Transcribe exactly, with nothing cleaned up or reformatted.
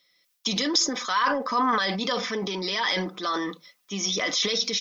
Die dümmsten Fragen kommen mal wieder von den Lehrämtlern, die sich als schlechte